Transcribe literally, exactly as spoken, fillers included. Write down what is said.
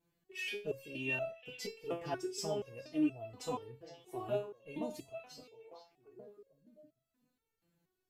Should the uh, particular pad it's sampling at any one time via a multiplexer.